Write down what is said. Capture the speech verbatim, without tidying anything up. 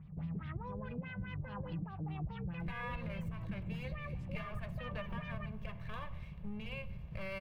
le centre-ville qui est en facture de faire en vingt-quatre heures, mais euh,